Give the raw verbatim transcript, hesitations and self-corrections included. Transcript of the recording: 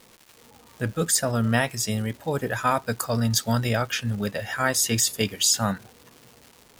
The Bookseller magazine reported HarperCollins won the auction with a high six-figure sum.